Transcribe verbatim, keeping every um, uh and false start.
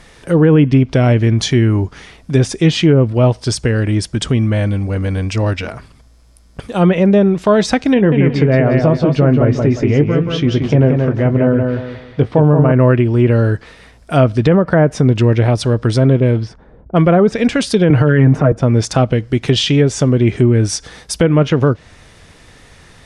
a really deep dive into this issue of wealth disparities between men and women in Georgia. Um, and then for our second interview today, I was also joined by Stacey Abrams. She's a candidate for governor, the former minority leader of the Democrats in the Georgia House of Representatives. Um, but I was interested in her insights on this topic because she is somebody who has spent much of her